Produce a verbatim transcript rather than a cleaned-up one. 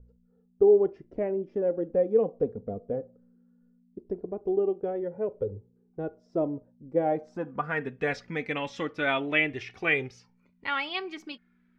doing what you can each and every day, you don't think about that. You think about the little guy you're helping, not some guy sitting behind the desk making all sorts of outlandish claims. Now, I am just making...